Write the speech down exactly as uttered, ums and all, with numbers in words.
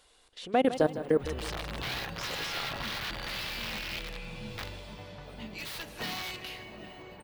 She might have done better with herself.